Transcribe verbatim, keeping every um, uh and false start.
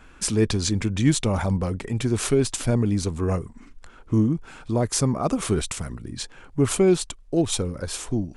These letters introduced our humbug into the first families of Rome, who, like some other first families, were first also as fools.